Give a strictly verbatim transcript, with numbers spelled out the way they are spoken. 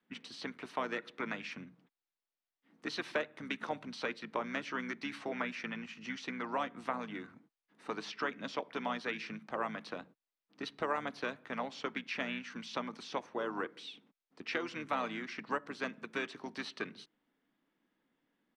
to simplify the explanation. This effect can be compensated by measuring the deformation and introducing the right value for the straightness optimization parameter. This parameter can also be changed from some of the software R I Ps. The chosen value should represent the vertical distance.